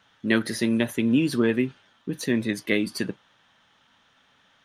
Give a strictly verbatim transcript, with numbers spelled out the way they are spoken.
Noticing nothing newsworthy, returned his gaze to the